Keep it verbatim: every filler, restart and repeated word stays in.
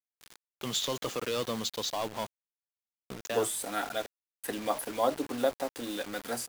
مستلطف الرياضة مستصعبها بتاع. بص انا انا في الم... في المواد كلها بتاعت المدرسه